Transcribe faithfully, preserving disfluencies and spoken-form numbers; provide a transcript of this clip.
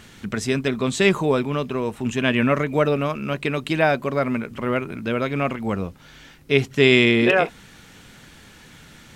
el presidente del Consejo o algún otro funcionario, no recuerdo, no no es que no quiera acordarme, de verdad que no recuerdo. Este... Mira.